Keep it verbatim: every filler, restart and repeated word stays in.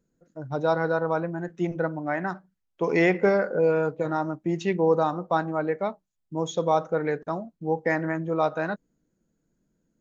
हजार हजार वाले मैंने तीन ड्रम मंगाए ना, तो एक अ, क्या नाम है, पीछे गोदाम है पानी वाले का, मैं उससे बात कर लेता हूँ, वो कैन वैन जो लाता है ना